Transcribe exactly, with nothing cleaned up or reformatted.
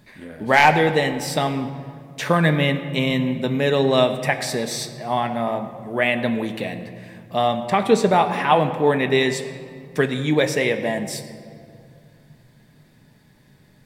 yes. rather than some tournament in the middle of Texas on a random weekend. Um, talk to us about how important it is for the U S A events